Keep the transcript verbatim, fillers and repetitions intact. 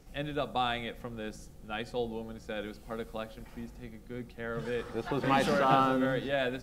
Ended up buying it from this nice old woman who said it was part of the collection. Please take a good care of it. This was my sure son. Very, yeah, this